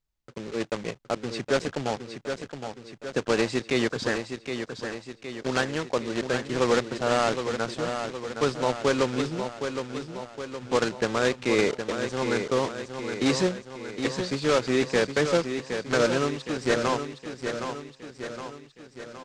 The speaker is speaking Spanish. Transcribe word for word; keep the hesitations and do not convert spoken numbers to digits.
Conmigo también. Al principio hace como, principio hace como, te podría decir que yo que sé, decir que yo que sé, decir que yo un año cuando yo también quise volver a empezar al gimnasio, pues no fue lo mismo, fue lo mismo, fue lo por el tema de que en ese momento hice ejercicio así de que de pesas, me dolían los músculos y decía no, decía no, decía no, decía no.